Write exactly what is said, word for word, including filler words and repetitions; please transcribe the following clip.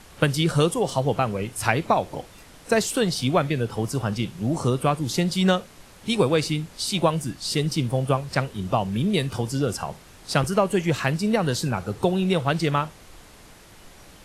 本集合作好伙伴为财报狗。在瞬息万变的投资环境，如何抓住先机呢？低轨卫星、矽光子、先进封装将引爆明年投资热潮。想知道最具含金量的是哪个供应链环节吗？